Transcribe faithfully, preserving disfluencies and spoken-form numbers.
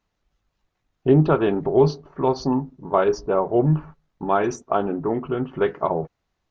Hinter den Brustflossen weist der Rumpf meist einen dunklen Fleck auf.